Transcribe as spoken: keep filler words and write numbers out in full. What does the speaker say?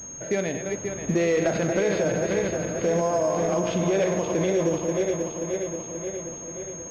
de las empresas, tenemos auxiliares que hemos tenido,